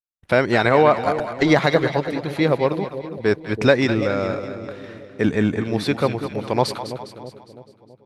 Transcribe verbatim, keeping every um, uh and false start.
فاهم يعني هو اي حاجه بيحط ايده فيها برضو بت- بتلاقي ال- ال- ال- الموسيقى مت- متناسقه.